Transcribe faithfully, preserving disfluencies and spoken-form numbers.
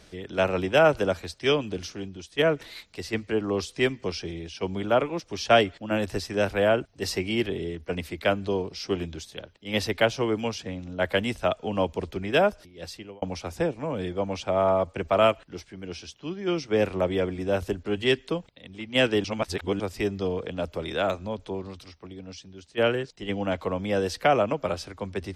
eh, la realidad de la gestión del suelo industrial, que siempre los tiempos eh, son muy largos, pues hay una necesidad real de seguir eh, planificando suelo industrial. Y en ese caso vemos en La Cañiza una oportunidad y así lo vamos a hacer, ¿no? Eh, vamos a preparar los primeros estudios, ver la viabilidad del proyecto en línea de lo que estamos haciendo en la actualidad, ¿no? Todos nuestros polígonos industriales tienen una economía de escala, ¿no? Para ser competitivos